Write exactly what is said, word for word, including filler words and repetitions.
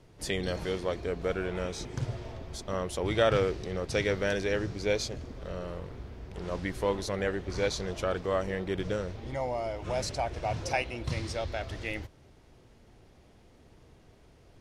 Team that feels like they're better than us. Um, so we got to, you know, take advantage of every possession. Um, you know, be focused on every possession and try to go out here and get it done. You know, uh, Wes talked about tightening things up after game